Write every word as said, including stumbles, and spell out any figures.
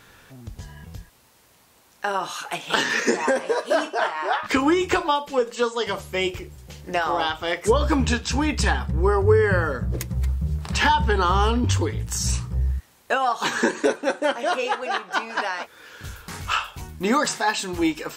Oh, I hate that. I hate that. Can we come up with just like a fake no. graphic? Welcome to Tweet Tap, where we're tapping on tweets. Ugh. I hate when you do that. New York's Fashion Week